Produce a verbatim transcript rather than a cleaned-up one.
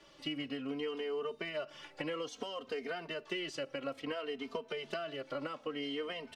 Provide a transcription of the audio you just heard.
dell'Unione Europea e nello sport è grande attesa per la finale di Coppa Italia tra Napoli e Juventus.